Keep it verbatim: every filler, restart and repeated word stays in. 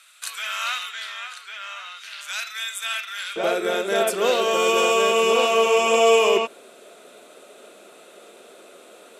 بدنت رو